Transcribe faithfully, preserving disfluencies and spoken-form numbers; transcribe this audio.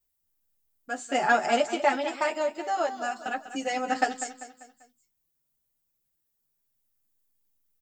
بس عرفتي تعملي حاجة وكده ولا خرجتي زي ما دخلتي؟